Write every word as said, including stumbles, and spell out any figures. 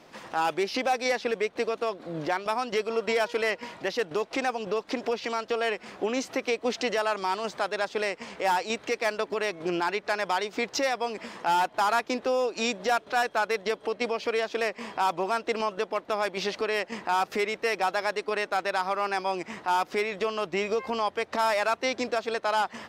বেশিরভাগই আসলে ব্যক্তিগত যানবাহন, যেগুলো দিয়ে আসলে দেশের দক্ষিণ এবং দক্ষিণ পশ্চিমাঞ্চলের উনিশ থেকে একুশটি জেলার মানুষ তাদের আসলে ঈদকে কেন্দ্র করে নারীর টানে বাড়ি ফিরছে এবং তারা কিন্তু ঈদ যাত্রায় তাদের যে প্রতি বছরই আসলে ভোগান্তির মধ্যে পড়তে হয়, বিশেষ করে ফেরিতে গাদাগাদি করে তাদের আহরণ এবং ফেরির জন্য দীর্ঘক্ষণ অপেক্ষা এড়াতেই কিন্তু আসলে তারা